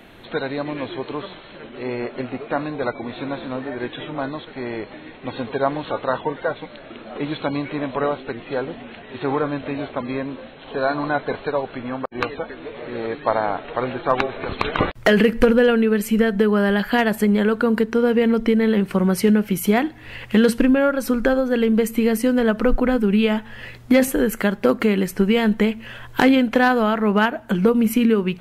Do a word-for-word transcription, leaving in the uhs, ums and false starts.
Esperaríamos nosotros eh, el dictamen de la Comisión Nacional de Derechos Humanos, que nos enteramos atrajo el caso. Ellos también tienen pruebas periciales y seguramente ellos también se dan una tercera opinión valiosa eh, para, para el desahogo de este asunto. El rector de la Universidad de Guadalajara señaló que aunque todavía no tienen la información oficial, en los primeros resultados de la investigación de la Procuraduría ya se descartó que el estudiante haya entrado a robar al domicilio ubicado